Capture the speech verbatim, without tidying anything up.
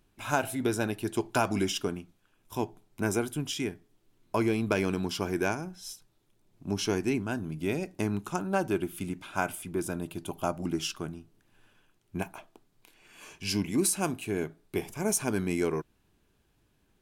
حرفی بزنه که تو قبولش کنی. خب نظرتون چیه؟ آیا این بیان مشاهده است؟ مشاهده من میگه امکان نداره فیلیپ حرفی بزنه که تو قبولش کنی. نه، جولیوس هم که بهتر از همه معیار رو